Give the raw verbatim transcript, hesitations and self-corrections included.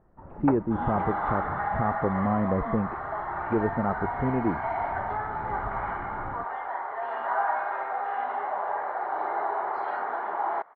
see at these topics top, top of mind, I think, give us an opportunity